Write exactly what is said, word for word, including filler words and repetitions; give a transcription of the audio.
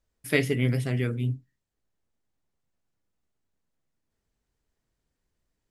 Festa de aniversário de alguém.